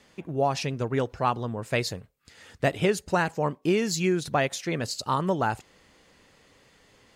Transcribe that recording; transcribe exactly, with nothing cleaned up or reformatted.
whitewashing the real problem we're facing, that his platform is used by extremists on the left